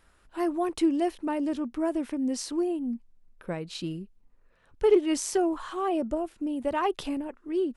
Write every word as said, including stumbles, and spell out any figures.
"I want to lift my little brother from the swing," cried she, "but it is so high above me that I cannot reach."